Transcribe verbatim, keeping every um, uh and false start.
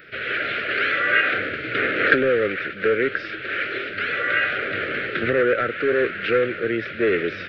Клевент Деррикс в роли Артура Джон Рис Дэвис.